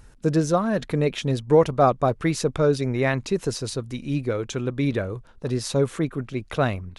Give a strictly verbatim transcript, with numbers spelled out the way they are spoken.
The desired connection is brought about by presupposing the antithesis of the ego to libido that is so frequently claimed.